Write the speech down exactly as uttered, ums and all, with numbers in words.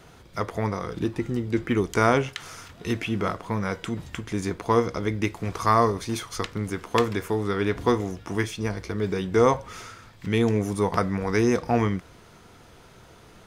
apprendre les techniques de pilotage. Et puis bah, après on a tout, toutes les épreuves avec des contrats aussi sur certaines épreuves. Des fois vous avez l'épreuve où vous pouvez finir avec la médaille d'or, mais on vous aura demandé en même temps